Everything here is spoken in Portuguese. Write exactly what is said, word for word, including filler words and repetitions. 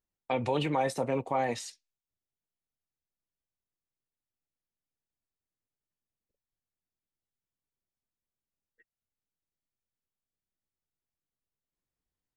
Ah, bom demais, tá vendo quais?